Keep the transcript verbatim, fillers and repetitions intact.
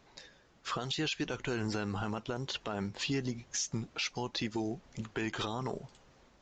Francia spielt aktuell in seinem Heimatland beim viertligisten Sportivo Belgrano.